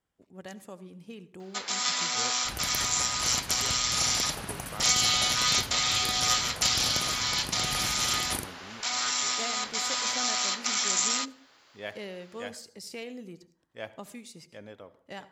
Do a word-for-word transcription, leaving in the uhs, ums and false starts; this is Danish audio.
hvordan får vi en helt dove ind i det? Ja, det er sådan, at der ligesom bliver hele, ja, øh, både ja. sjæleligt ja. og fysisk. Ja, netop. Ja.